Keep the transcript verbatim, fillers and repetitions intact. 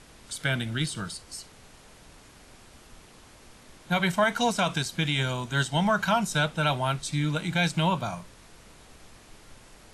expanding resources. Now, before I close out this video, there's one more concept that I want to let you guys know about.